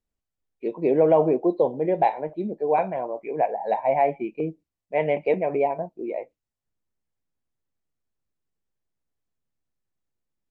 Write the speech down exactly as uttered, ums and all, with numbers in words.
Kiểu có kiểu lâu lâu kiểu cuối tuần mấy đứa bạn nó kiếm được cái quán nào mà kiểu lạ lạ lạ hay hay thì cái mấy anh em kéo nhau đi ăn đó kiểu vậy.